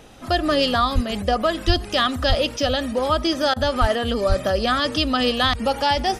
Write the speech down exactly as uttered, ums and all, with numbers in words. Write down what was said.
पर महिलाओं में डबल टूथ कैंप का एक चलन बहुत ही ज्यादा वायरल हुआ था। यहाँ की महिलाएं बाकायदा